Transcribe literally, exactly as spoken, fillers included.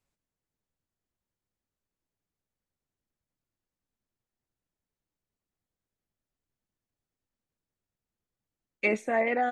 Esa era